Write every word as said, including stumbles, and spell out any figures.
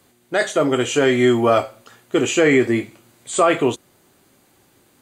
Next I'm going to show you uh, going to show you the cycles.